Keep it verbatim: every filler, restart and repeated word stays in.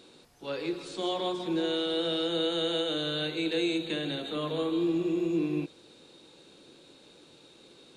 وإذ صرفنا إليك نفرا